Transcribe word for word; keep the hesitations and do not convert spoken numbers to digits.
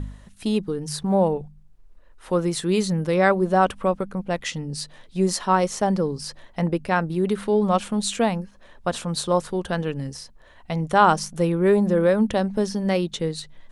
feeble and small. For this reason they are without proper complexions, use high sandals, and become beautiful not from strength, but from slothful tenderness, and thus they ruin their own tempers and natures,